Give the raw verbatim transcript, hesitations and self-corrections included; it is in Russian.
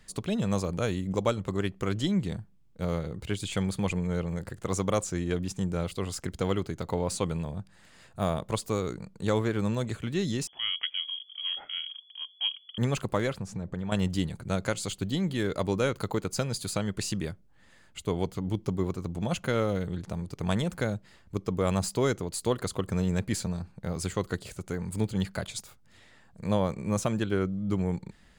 Вступление назад, да, и глобально поговорить про деньги, э, прежде чем мы сможем, наверное, как-то разобраться и объяснить, да, что же с криптовалютой такого особенного. А, просто я уверен, у многих людей есть немножко поверхностное понимание денег, да, кажется, что деньги обладают какой-то ценностью сами по себе, что вот будто бы вот эта бумажка или там вот эта монетка, будто бы она стоит вот столько, сколько на ней написано, за счет каких-то там внутренних качеств. Но на самом деле, думаю,